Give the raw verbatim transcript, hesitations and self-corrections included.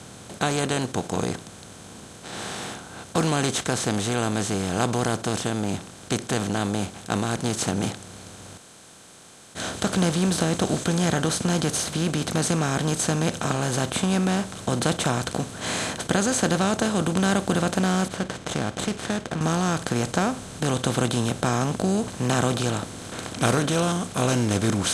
a jeden pokoj. Od malička jsem žila mezi laboratořemi, pitevnami a márnicemi. Tak nevím, zda je to úplně radostné dětství být mezi márnicemi, ale začněme od začátku. V Praze se devátého dubna roku devatenáct set třicet tři malá Květa, bylo to v rodině Pánků, narodila. Narodila, ale nevyrůstala.